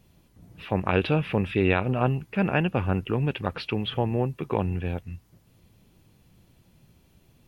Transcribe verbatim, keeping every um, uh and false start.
Vom Alter von vier Jahren an kann eine Behandlung mit Wachstumshormon begonnen werden.